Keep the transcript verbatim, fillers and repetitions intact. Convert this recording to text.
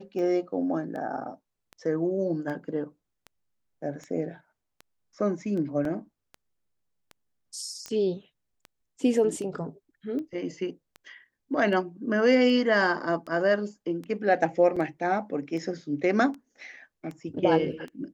quedé como en la segunda, creo. Tercera. Son cinco, ¿no? Sí, sí, son cinco. Uh-huh. Sí, sí. Bueno, me voy a ir a, a, a ver en qué plataforma está, porque eso es un tema. Así que vale.